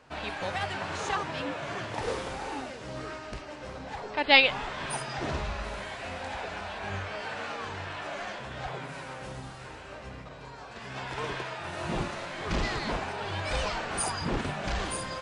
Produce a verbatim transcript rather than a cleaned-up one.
People rather than shopping. God dang it.